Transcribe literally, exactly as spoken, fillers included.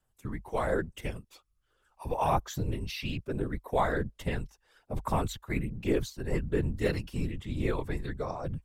the required tenth of oxen and sheep, and the required tenth of consecrated gifts that had been dedicated to Yehovah their God.